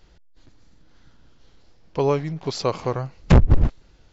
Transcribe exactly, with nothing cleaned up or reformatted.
половинку сахара